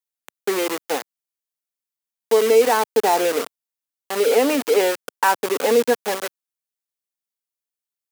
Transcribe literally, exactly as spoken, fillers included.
created him. We're made after that image. And the image is after the image of him.